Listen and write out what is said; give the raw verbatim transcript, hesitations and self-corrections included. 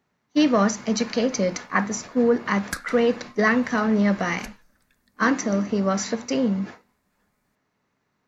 He was educated at the school at Great Blancow nearby, until he was fifteen.